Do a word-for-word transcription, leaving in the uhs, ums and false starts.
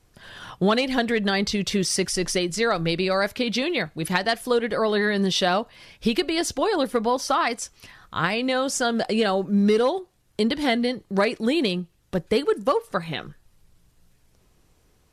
one eight hundred nine two two six six eight zero. Maybe R F K Junior We've had that floated earlier in the show. He could be a spoiler for both sides. I know some, you know, middle, independent, right-leaning, but they would vote for him.